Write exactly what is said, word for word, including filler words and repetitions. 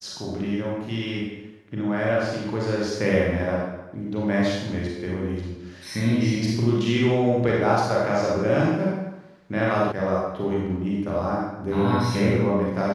descobriram que, que não era assim, coisa externa, era doméstico mesmo, terrorismo. Sim. E explodiram um pedaço da Casa Branca, né, lá daquela torre bonita lá, deu um incêndio, a metade